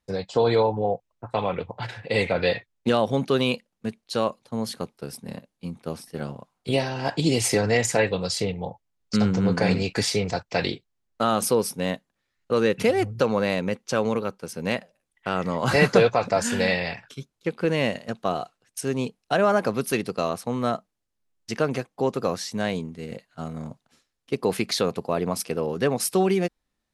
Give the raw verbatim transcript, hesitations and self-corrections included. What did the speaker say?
ね、教養も高まる映画で。いや、本当にめっちゃ楽しかったですね。インターステラーは。いやー、いいですよね、最後のシーンも。ちゃんとうんうんうん。迎えに行くシーンだったり。ああ、そうですね。なので、テネッうん、トもね、めっちゃおもろかったですよね。あの えっと、よかったですね。結局ね、やっぱ普通に、あれはなんか物理とかはそんな時間逆行とかはしないんで、あの、結構フィクションなとこありますけど、でもストーリーめっ